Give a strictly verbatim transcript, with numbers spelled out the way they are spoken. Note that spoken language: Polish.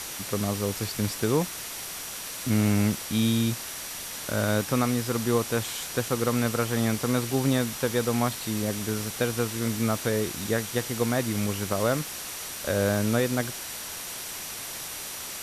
to nazwał, coś w tym stylu. I to na mnie zrobiło też, też ogromne wrażenie, natomiast głównie te wiadomości, jakby też ze względu na to, jak, jakiego medium używałem, no jednak